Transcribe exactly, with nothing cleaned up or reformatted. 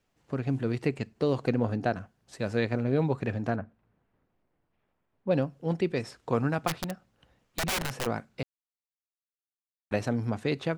Por ejemplo, viste que todos queremos ventana. Si vas a viajar en el avión, vos querés ventana. Bueno, un tip es, con una página, ir a reservar para esa misma fecha,